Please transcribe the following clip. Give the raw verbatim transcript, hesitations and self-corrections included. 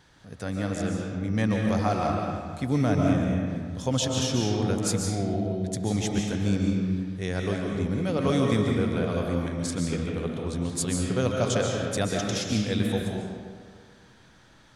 את העניין הזה ממנו והלאה, כיוון מעניין, בכל מה שקשור לציבור, לציבור המשפטנים הלא יהודים. אני אומר, הלא יהודים מדבר לערבים מוסלמים, מדבר על דרוזים נוצרים, מדבר על כך שציינת יש תשעים אלף עוברות.